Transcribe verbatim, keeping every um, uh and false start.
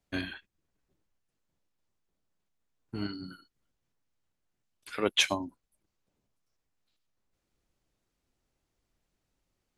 네. 음, 그렇죠.